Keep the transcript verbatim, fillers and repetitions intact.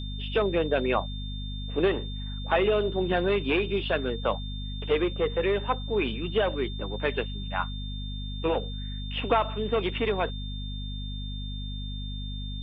추정된다며 군은 관련 동향을 예의주시하면서 대비태세를 확고히 유지하고 있다고 밝혔습니다. 또 추가 분석이 필요하다.